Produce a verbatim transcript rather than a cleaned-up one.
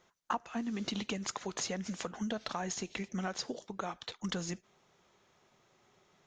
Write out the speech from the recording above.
Ab einem Intelligenzquotienten von hundertdreißig gilt man als hochbegabt, unter siebzig